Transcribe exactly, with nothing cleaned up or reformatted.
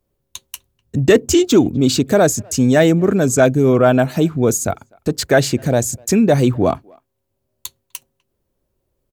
Dattijo mai shekara sittin ya yi murnar zagayowar ranar haihuwarsa ta cika shekara sittin da haihuwa.